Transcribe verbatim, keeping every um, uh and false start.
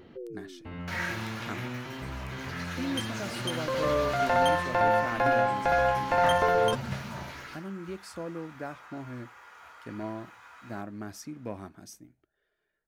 نشه. این قسمت از صحبت ها الان یک سال و ده ماهه که ما در مسیر با هم هستیم